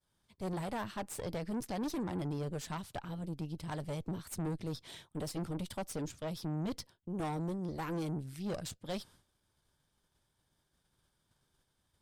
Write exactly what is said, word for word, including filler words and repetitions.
Denn leider hat es der Künstler nicht in meine Nähe geschafft, aber die digitale Welt macht's möglich. Und deswegen konnte ich trotzdem sprechen mit Norman Langen. Wir sprechen